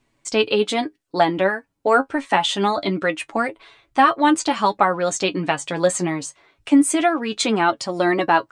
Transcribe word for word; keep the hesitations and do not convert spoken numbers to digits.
estate agent, lender, or professional in Bridgeport that wants to help our real estate investor listeners, consider reaching out to learn about